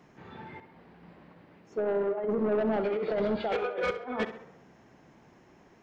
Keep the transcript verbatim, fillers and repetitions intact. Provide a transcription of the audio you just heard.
So guys हम लोगों ने ऑलरेडी ट्रेनिंग चालू कर दिया।